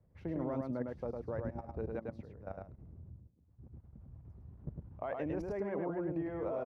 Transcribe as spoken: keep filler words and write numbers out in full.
Actually going to run some exercises right now to demonstrate that. All right, in this segment, we're going to do uh,